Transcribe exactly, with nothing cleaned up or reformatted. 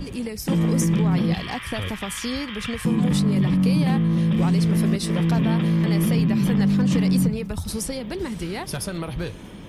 الى سوق اسبوعيه الاكثر تفاصيل باش نفهموا شنو هي الحكايه وعلاش ما فماش رقابه. انا السيده حسن الحنشي رئيس النيابه الخصوصيه بالمهديه. سي حسن مرحبا.